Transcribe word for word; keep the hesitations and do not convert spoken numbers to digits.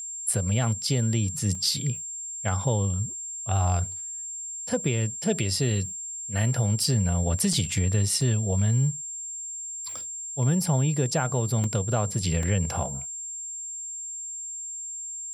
怎么样建立自己，然后啊、呃，特别特别是男同志呢，我自己觉得是我们我们从一个架构中得不到自己的认同，